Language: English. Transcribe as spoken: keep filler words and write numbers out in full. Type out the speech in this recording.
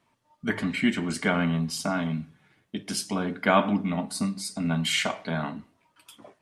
The computer was going insane. It displayed garbled nonsense and then shut down.